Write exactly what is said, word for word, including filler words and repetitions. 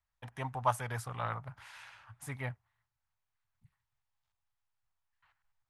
el tiempo para hacer eso, la verdad. Así que